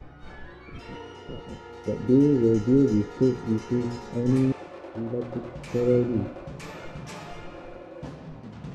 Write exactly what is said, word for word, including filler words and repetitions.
that they will deal with trade between any electrically